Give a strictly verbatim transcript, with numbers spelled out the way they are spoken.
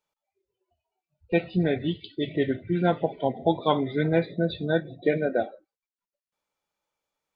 Katimavik était le plus important programme jeunesse national du Canada.